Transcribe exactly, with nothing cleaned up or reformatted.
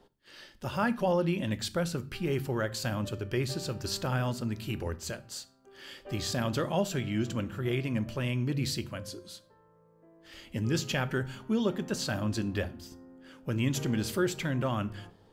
The high quality and expressive P A four X sounds are the basis of the styles and the keyboard sets. These sounds are also used when creating and playing MIDI sequences. In this chapter, we'll look at the sounds in depth. When the instrument is first turned on,